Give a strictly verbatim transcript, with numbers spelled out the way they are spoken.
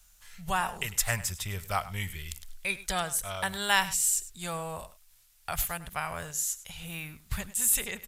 well, intensity of that movie. It does, um, unless you're a friend of ours who went to see it